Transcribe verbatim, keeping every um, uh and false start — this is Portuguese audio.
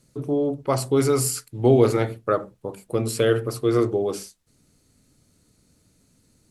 para as coisas boas, né? Para quando serve para as coisas boas.